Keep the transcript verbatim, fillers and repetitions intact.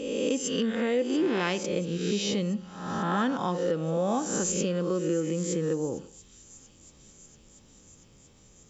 It's incredibly light and efficient, one of the more sustainable buildings in the world.